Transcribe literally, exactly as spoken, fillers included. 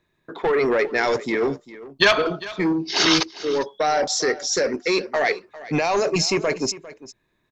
recording right now with you. Yep. One, two, three, four, five, six, seven, eight. All right. Now let me see if I can.